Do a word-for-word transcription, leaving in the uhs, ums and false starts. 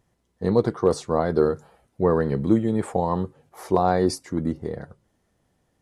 A motocross rider wearing a blue uniform flies through the air.